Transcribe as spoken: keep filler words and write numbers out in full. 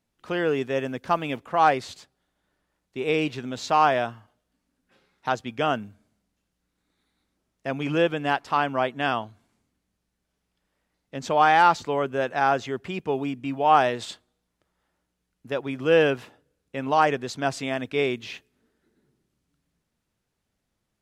clearly that in the coming of Christ, the age of the Messiah has begun. And we live in that time right now. And so I ask, Lord, that as your people we be wise, that we live in light of this Messianic age.